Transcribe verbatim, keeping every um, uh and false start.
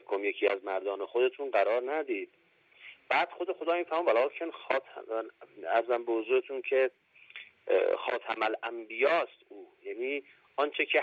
کم یکی از مردان خودتون قرار ندید. بعد خود خدا میفهمه ولکن خاتم ارزم به حضورتون که خاتم الانبیاست او، یعنی آنچه که